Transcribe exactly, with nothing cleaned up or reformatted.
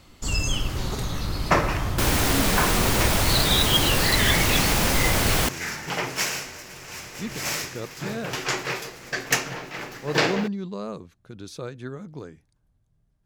You can pick up Ted. Or the woman you love could decide you're ugly.